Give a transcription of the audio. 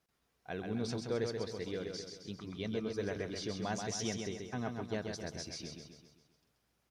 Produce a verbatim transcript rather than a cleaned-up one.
Algunos autores posteriores, incluyendo los de la revisión más reciente, han apoyado esta decisión.